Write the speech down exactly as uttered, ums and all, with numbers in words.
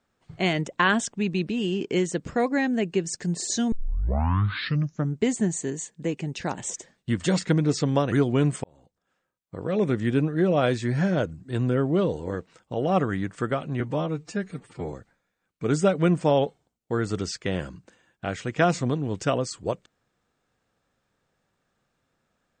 And Ask B B B is a program that gives consumers from businesses they can trust. You've just come into some money, real windfall. A relative you didn't realize you had in their will, or a lottery you'd forgotten you bought a ticket for. But is that windfall, or is it a scam? Ashley Castleman will tell us what